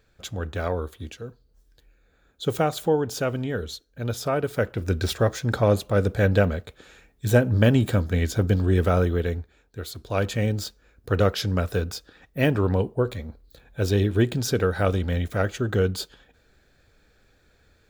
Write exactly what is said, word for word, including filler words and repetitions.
much more dour future. So fast forward seven years, and a side effect of the disruption caused by the pandemic is that many companies have been reevaluating their supply chains, production methods, and remote working as they reconsider how they manufacture goods